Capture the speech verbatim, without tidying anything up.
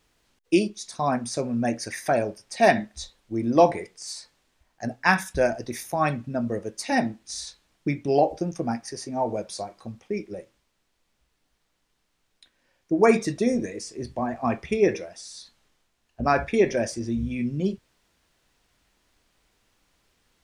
Each time someone makes a failed attempt, we log it, and after a defined number of attempts, we block them from accessing our website completely. The way to do this is by I P address. An I P address is a unique